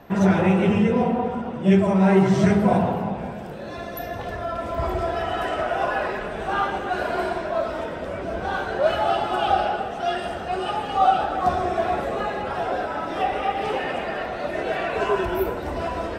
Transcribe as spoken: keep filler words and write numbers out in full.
Cari évidemment le travail chaque fois.